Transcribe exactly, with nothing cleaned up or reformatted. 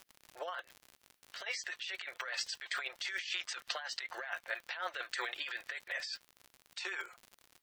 one. Place the chicken breasts between two sheets of plastic wrap and pound them to an even thickness. two.